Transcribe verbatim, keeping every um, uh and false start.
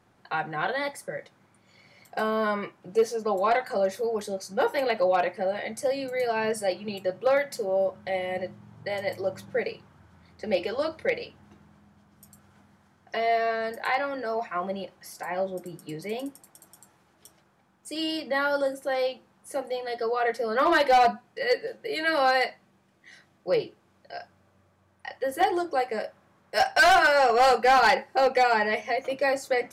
I'm not an expert. Um, this is the watercolor tool, which looks nothing like a watercolor until you realize that you need the blur tool, and it, then it looks pretty, to make it look pretty. And I don't know how many styles we'll be using. See, now it looks like something like a water tool, and oh my god, uh, you know what? Wait, uh, does that look like a... Uh, oh, oh god, oh god, I, I think I spent